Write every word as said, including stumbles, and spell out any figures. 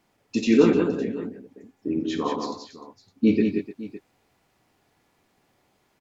Did you learn anything? The Englishman asked, eager.